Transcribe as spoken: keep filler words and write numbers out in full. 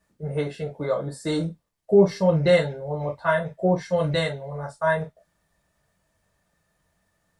in Haitian Creole. You say cochon den one more time, cochon den, you understand?